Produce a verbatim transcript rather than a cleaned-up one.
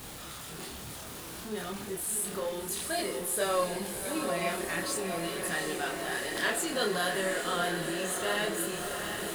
you know, it's gold plated. So anyway, I'm actually really excited about that. And actually the leather on these bags,